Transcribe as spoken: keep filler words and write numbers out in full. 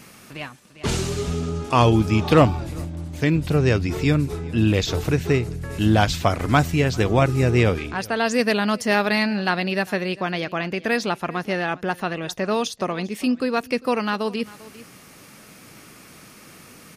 Auditron, centro de audición, les ofrece las farmacias de guardia de hoy. Hasta las diez de la noche abren la avenida Federico Anaya cuarenta y tres, la farmacia de la Plaza del Oeste dos, Toro veinticinco y Vázquez Coronado diez.